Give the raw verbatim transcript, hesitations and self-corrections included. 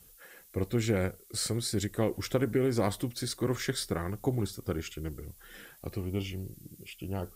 Protože jsem si říkal, už tady byli zástupci skoro všech stran, komunista tady ještě nebyl. A to vydržím ještě nějak